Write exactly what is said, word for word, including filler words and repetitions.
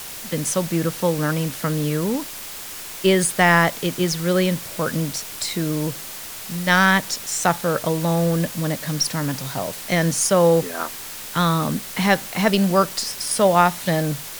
been so beautiful learning from you is that it is really important to not suffer alone when it comes to our mental health. And so yeah. um, have, having worked so often